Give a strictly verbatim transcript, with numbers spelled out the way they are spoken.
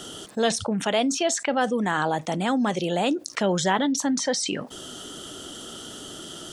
Les conferències que va donar a l'Ateneu madrileny causaren sensació.